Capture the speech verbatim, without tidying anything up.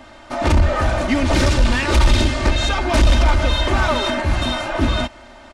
You in trouble now? Someone's about to blow!